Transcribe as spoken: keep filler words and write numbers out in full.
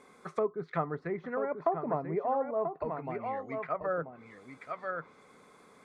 focused conversation around Pokemon. We all love Pokemon here. We cover.